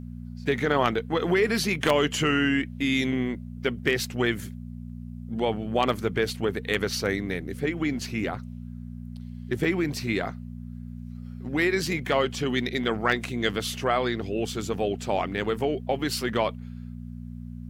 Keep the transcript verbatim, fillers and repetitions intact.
They're going to under... Where does he go to in the best we've... Well, one of the best we've ever seen then? If he wins here... If he wins here... Where does he go to in, in the ranking of Australian horses of all time? Now, we've all obviously got